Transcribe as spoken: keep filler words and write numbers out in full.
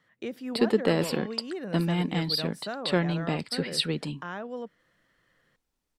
To the desert, the man answered, turning back to his reading.